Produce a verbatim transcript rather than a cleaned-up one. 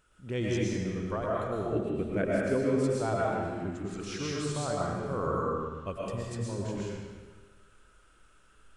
Gazing into the bright coals with that stillness of attitude which was a sure sign of her of tense emotion.